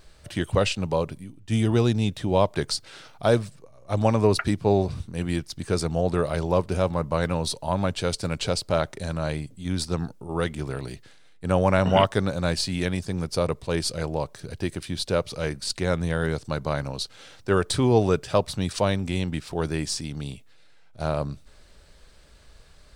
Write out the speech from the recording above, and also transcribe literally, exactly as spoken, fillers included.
to your question about, do you really need two optics? I've I'm one of those people, maybe it's because I'm older, I love to have my binos on my chest in a chest pack, and I use them regularly. You know, when I'm mm-hmm. walking and I see anything that's out of place, I look. I take a few steps, I scan the area with my binos. They're a tool that helps me find game before they see me. Um,